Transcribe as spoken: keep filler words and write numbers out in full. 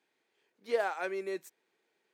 Yeah, I mean, it's